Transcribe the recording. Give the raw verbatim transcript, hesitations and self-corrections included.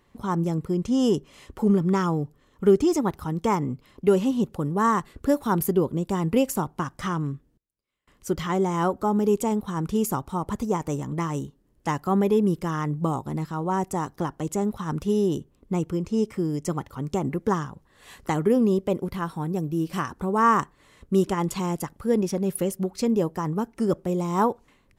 ความยังพื้นที่ภูมิลำเนาหรือที่จังหวัดขอนแก่นโดยให้เหตุผลว่าเพื่อความสะดวกในการเรียกสอบปากคำสุดท้ายแล้วก็ไม่ได้แจ้งความที่สภ.พัทยาแต่อย่างใดแต่ก็ไม่ได้มีการบอกนะคะว่าจะกลับไปแจ้งความที่ในพื้นที่คือจังหวัดขอนแก่นหรือเปล่าแต่เรื่องนี้เป็นอุทาหรณ์อย่างดีค่ะเพราะว่ามีการแชร์จากเพื่อนดิฉันใน Facebook เช่นเดียวกันว่าเกือบไปแล้ว